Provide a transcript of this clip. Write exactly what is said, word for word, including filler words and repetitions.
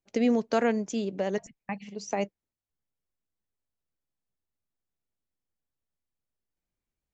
تبقي مضطرة ان انتي يبقى لازم معاكي فلوس ساعتها.